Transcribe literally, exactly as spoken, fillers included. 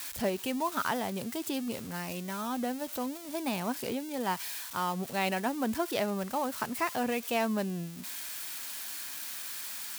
Thì Kim muốn hỏi là những cái chiêm nghiệm này nó đến với Tuấn thế nào á, kiểu giống như là uh, một ngày nào đó mình thức dậy và mình có một khoảnh khắc Eureka, mình